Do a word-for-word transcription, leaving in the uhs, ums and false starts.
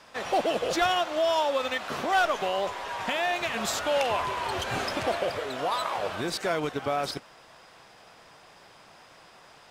John Wall with an incredible hang and score. Oh, wow. This guy with the basket.